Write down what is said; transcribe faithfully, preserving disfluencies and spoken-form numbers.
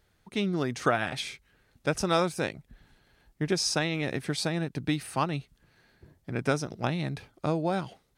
jokingly trash. That's another thing. You're just saying it. If you're saying it to be funny and it doesn't land, oh well.